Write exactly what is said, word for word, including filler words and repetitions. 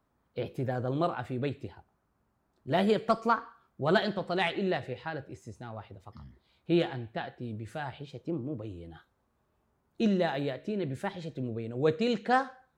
اعتداد المرأة في بيتها، لا هي بتطلع ولا أنت طلع إلا في حالة استثناء واحدة فقط، هي أن تأتي بفاحشة مبينة، إلا أن يأتين بفاحشة مبينة، وتلك